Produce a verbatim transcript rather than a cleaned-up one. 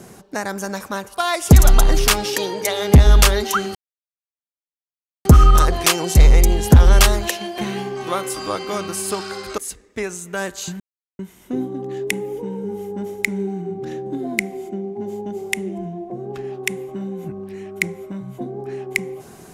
на Рамзанах мат. Спасибо большущий, дядя мальчик. Открылся ресторанчик. Двадцать два года, сука, кто-то пиздач.